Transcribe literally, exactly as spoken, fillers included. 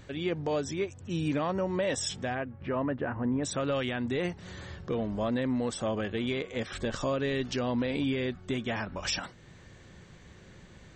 بازی ایران و مصر در جام جهانی سال آینده به عنوان مسابقه افتخار جامعه دگرباشان.